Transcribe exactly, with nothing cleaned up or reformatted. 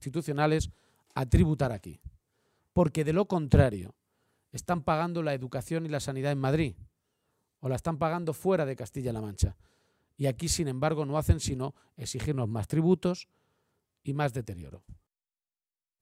institucionales a tributar aquí. Porque de lo contrario, están pagando la educación y la sanidad en Madrid, o la están pagando fuera de Castilla-La Mancha. Y aquí, sin embargo, no hacen sino exigirnos más tributos y más deterioro.